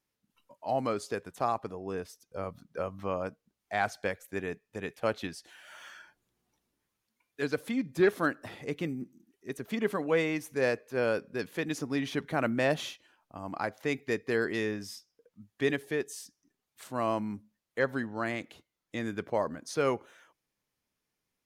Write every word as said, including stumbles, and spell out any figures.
almost at the top of the list of of uh, aspects that it that it touches. There's a few different it can it's a few different ways that uh, that fitness and leadership kind of mesh. Um, I think that there is benefits from every rank in the department. So